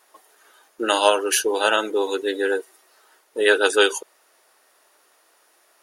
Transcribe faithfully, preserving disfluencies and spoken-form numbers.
ناهار رو شوهرم به عهده گرفت و یه غذای خودش